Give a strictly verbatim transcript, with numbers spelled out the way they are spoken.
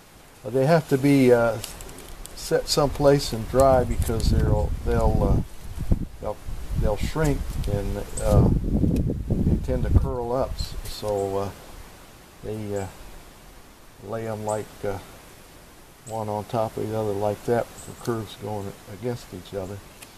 they have to be uh, set someplace and dry because they'll they'll uh, they'll they'll shrink and uh, they tend to curl up. So uh, they uh, lay them like uh, one on top of the other like that, with the curves going against each other.